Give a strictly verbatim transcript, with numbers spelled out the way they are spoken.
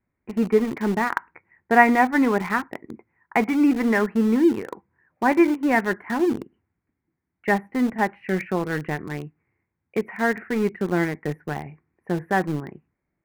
if he didn't come back, but I never knew what happened. I didn't even know he knew you. Why didn't he ever tell me?" Justin touched her shoulder gently. "It's hard for you to learn it this way, so suddenly.